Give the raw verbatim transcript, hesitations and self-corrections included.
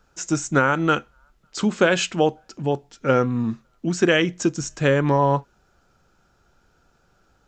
das dann zu fest will, will, ähm, ausreizen, das Thema,